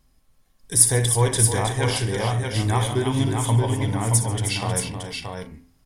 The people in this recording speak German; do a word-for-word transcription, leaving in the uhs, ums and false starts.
Es fällt heute daher schwer, die Nachbildungen vom Original zu unterscheiden.